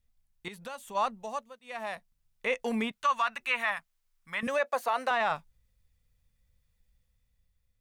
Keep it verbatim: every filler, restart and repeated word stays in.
ਇਸ ਦਾ ਸੁਆਦ ਬਹੁਤ ਵਧੀਆ ਹੈ। ਇਹ ਉਮੀਦ ਤੋਂ ਵਧ ਕੇ ਹੈ। ਮੈਨੂੰ ਇਹ ਪਸੰਦ ਆਇਆ।